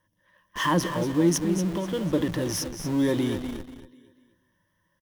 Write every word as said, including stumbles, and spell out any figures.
has always been important, but it has really